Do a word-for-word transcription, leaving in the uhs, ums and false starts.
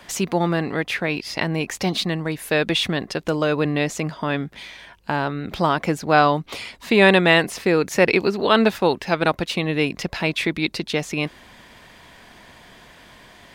Seaborman Retreat and the extension and refurbishment of the Lurwen Nursing Home Um, plaque as well. Fiona Mansfield said it was wonderful to have an opportunity to pay tribute to Jessie.